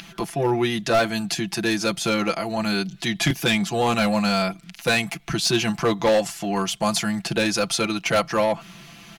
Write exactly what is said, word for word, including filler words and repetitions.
Before we dive into today's episode, I want to do two things. One, I want to thank Precision Pro Golf for sponsoring today's episode of the Trap Draw.